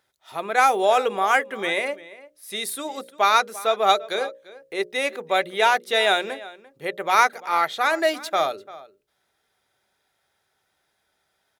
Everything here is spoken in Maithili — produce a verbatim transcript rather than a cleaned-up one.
हमरा वॉलमार्टमे शिशु उत्पाद सभक एतेक बढ़िया चयन भेटबाक आशा नहि छल।